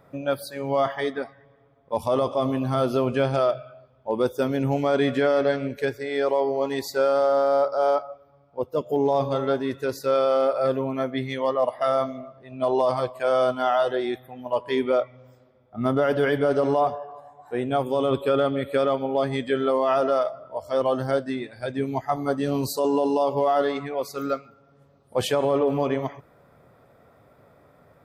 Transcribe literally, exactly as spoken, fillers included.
من نفس واحدة وخلق منها زوجها وبث منهما رجالا كثيرا ونساء واتقوا الله الذي تساءلون به والأرحام إن الله كان عليكم رقيبا. أما بعد عباد الله، فإن أفضل الكلام كلام الله جل وعلا، وخير الهدي هدي محمد صلى الله عليه وسلم، وشر الأمور محدثاتها